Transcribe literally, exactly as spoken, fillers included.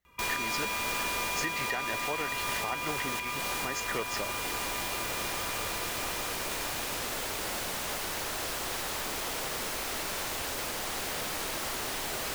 Krise sind die dann erforderlichen Verhandlungen hingegen meist kürzer.